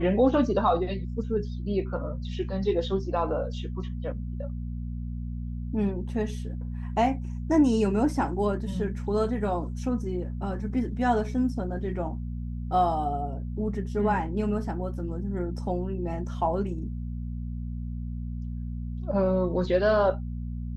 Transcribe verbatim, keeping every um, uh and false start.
人工收集的话，我觉得你付出的体力可能就是跟这个收集到的是不成正比的。嗯，确实。哎，那你有没有想过，就是除了这种收集，呃，就必必要的生存的这种，呃，物质之外，你有没有想过怎么就是从里面逃离？呃，我觉得